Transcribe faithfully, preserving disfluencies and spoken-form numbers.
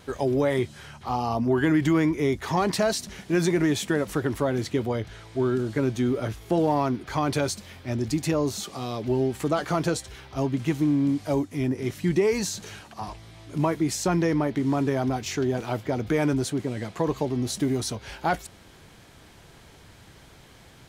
away. Um, we're going to be doing a contest. It isn't going to be a straight up Frickin' Fridays giveaway. We're going to do a full-on contest, and the details uh, will for that contest I'll be giving out in a few days. Uh, it might be Sunday, might be Monday. I'm not sure yet. I've got a band in this weekend. I got Protocol in the studio, so I have to